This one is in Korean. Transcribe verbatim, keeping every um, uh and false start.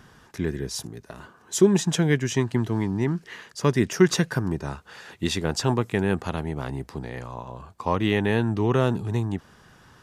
들려드렸습니다. 숨 신청해 주신 김동희님, 서디 출첵합니다. 이 시간 창밖에는 바람이 많이 부네요. 거리에는 노란 은행잎